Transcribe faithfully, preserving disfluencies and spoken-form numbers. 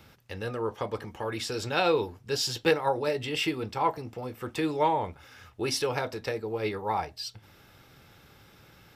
And then the Republican Party says, no, this has been our wedge issue and talking point for too long. We still have to take away your rights.